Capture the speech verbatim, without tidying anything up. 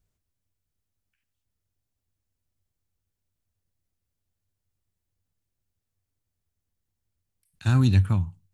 Ah oui, d'accord.